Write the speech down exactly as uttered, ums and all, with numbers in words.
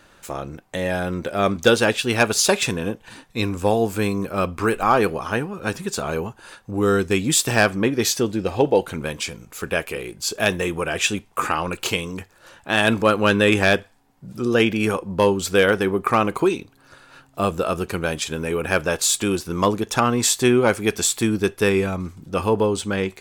fun, and um, does actually have a section in it involving uh, Britt, Iowa. Iowa? I think it's Iowa, where they used to have, maybe they still do the hobo convention for decades, and they would actually crown a king, and when, when they had lady hobos there, they would crown a queen of the of the convention, and they would have that stew, the mulligatawny stew. I forget the stew that they um, the hobos make.